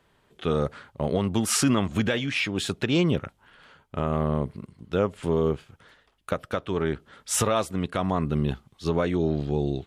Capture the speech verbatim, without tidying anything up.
Он был сыном выдающегося тренера, да, который с разными командами завоевывал